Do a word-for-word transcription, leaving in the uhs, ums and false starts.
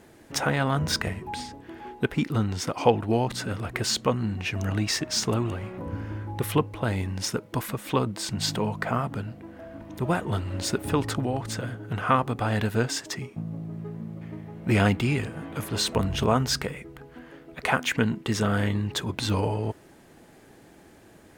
Entire landscapes, the peatlands that hold water like a sponge and release it slowly, the floodplains that buffer floods and store carbon, the wetlands that filter water and harbour biodiversity. The idea of the sponge landscape, a catchment designed to absorb